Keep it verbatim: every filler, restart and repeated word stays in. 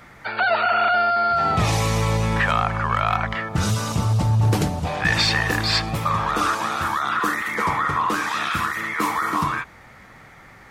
Cock rock. This is